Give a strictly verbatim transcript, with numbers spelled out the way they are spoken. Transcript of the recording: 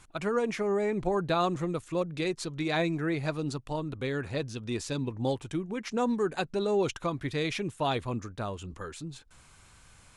A torrential rain poured down from the floodgates of the angry heavens upon the bared heads of the assembled multitude, which numbered at the lowest computation five hundred thousand persons.